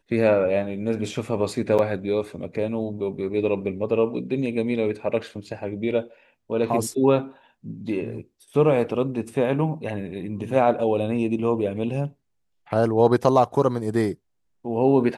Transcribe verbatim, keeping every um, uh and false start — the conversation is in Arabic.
فيها يعني الناس بتشوفها بسيطة، واحد بيقف في مكانه وبيضرب بالمضرب والدنيا جميلة، ما بيتحركش في مساحة كبيرة. ولكن حصل. هو مم. ب- سرعة ردة فعله، يعني الاندفاع الأولانية دي اللي هو بيعملها حلو، وهو بيطلع الكرة من ايديه. وهو